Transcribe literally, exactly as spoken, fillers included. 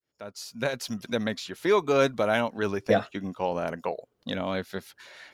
That's that's that makes you feel good, but I don't really think yeah. you can call that a goal. You know, if if